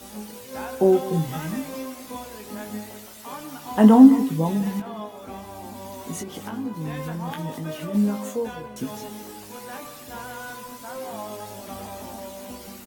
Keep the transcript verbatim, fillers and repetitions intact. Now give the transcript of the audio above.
Open hand. En dan het wangen. Zich aandoen wanneer je een glimlach voor je ziet.